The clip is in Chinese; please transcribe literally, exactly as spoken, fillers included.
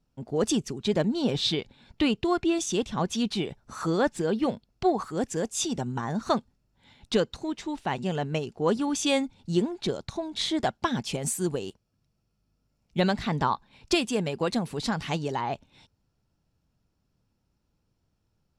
国际组织的蔑视，对多边协调机制合则用，不合则弃的蛮横，这突出反映了美国优先、赢者通吃的霸权思维。人们看到，这届美国政府上台以来，